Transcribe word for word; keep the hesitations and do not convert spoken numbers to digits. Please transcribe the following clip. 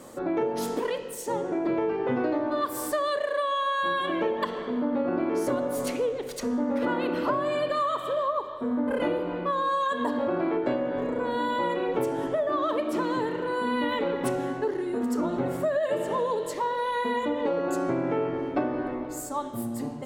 Spritzen, Wasser rein, sonst hilft kein heiliger Floh. Rennt, rennt, Leute, rennt, ruft eure Füße und hält, sonst